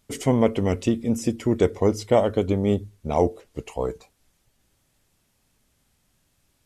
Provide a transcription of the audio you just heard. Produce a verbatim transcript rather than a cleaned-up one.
vom Mathematikinstitut der Polska Akademie Nauk betreut.